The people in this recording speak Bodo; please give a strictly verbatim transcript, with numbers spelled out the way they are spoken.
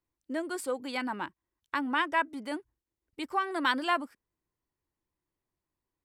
नों गोसोआव गैया नामा आं मा गाब बिदों? बेखौ आंनो मानो लाबोखो?